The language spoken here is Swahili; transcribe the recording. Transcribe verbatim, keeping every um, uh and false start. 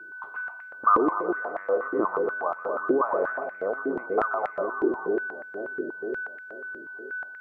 Mawingu yanayoleta mvua huwa ya nyeusi au bluu.